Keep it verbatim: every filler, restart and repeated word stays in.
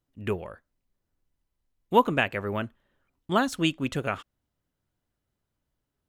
door. Welcome back, everyone. Last week we took a